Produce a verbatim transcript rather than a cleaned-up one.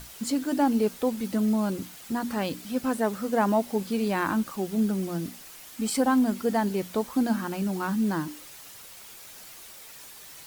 मोनसे गोदान लेपटप बिदोंमोन, नाथाय हेफाजाब होग्रा मावख'गिरिया आंखौ बुंदोंमोन बिसोर आंनो गोदान लेपटप होनो हानाय नङा होनना।